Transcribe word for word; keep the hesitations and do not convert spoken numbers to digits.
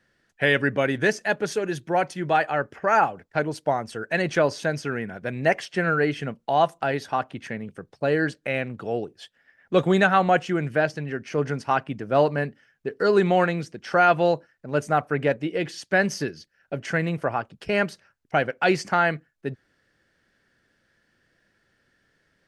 Hey, everybody. This episode is brought to you by our proud title sponsor, N H L Sense Arena, the next generation of off-ice hockey training for players and goalies. Look, we know how much you invest in your children's hockey development, the early mornings, the travel, and let's not forget the expenses of training for hockey camps, private ice time, the